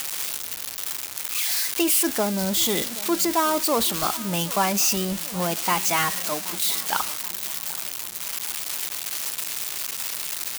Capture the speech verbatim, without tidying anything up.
第四个呢是不知道要做什么没关系，因为大家都不知道。